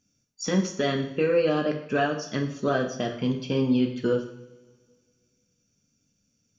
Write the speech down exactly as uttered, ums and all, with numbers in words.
Since then, periodic droughts and floods have continued to affect